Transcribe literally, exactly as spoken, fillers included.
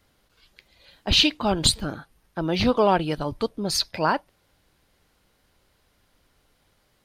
Així consta, a major glòria del tot mesclat,